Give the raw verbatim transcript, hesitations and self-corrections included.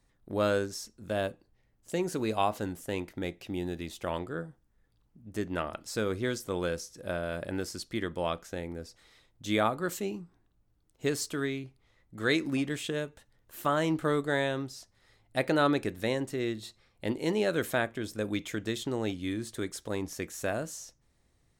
was that things that we often think make community stronger did not. So here's the list, uh, and this is Peter Block saying this. Geography, history, great leadership, fine programs, economic advantage, and any other factors that we traditionally use to explain success